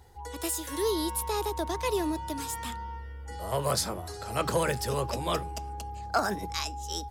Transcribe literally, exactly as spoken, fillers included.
私古い言い伝えだとばかり思ってました。ばば様からかわれては困る。同じ